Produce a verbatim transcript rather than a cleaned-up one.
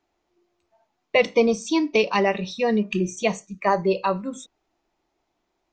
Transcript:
Perteneciente a la región eclesiástica de Abruzzo.